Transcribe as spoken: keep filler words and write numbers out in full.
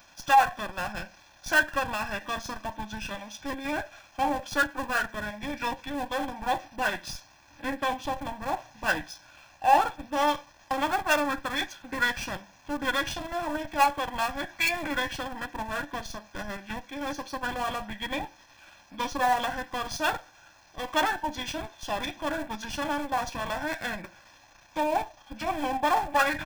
Start करना है, set करना है कर्सर का पोजीशन। उसके लिए हम ऑफसेट प्रोवाइड करेंगे जो कि होगा number of bytes, in terms of number of bytes. और the another parameter is direction. तो डायरेक्शन में हमें क्या करना है, तीन डायरेक्शन हमें प्रोवाइड कर सकते हैं, जो कि है सबसे पहले वाला बिगिनिंग, दूसरा वाला है cursor current position sorry current position and last वाला है एंड। तो जो नंबर ऑफ बाइट